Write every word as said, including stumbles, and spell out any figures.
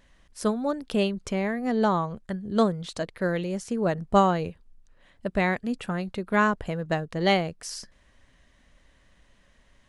Someone came tearing along and lunged at Curly as he went by, apparently trying to grab him about the legs.